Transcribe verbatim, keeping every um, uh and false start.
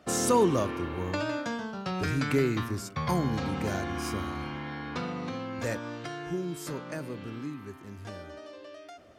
So loved the world that he gave his only begotten Son, that whomsoever believeth in him